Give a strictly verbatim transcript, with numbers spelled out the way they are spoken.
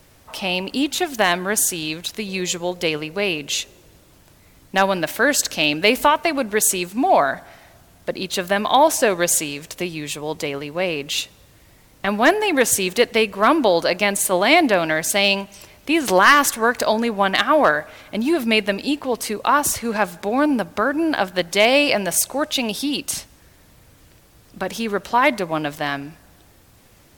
came, each of them received the usual daily wage. Now when the first came, they thought they would receive more, but each of them also received the usual daily wage. And when they received it, they grumbled against the landowner, saying, 'These last worked only one hour, and you have made them equal to us who have borne the burden of the day and the scorching heat.' But he replied to one of them,